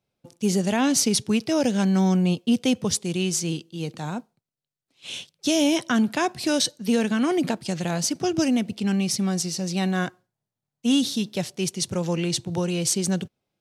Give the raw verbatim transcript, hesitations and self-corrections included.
τις δράσεις που είτε οργανώνει είτε υποστηρίζει η ΕΤΑΠ και αν κάποιος διοργανώνει κάποια δράση, πώς μπορεί να επικοινωνήσει μαζί σας για να τύχει και αυτής της προβολής που μπορεί εσείς να του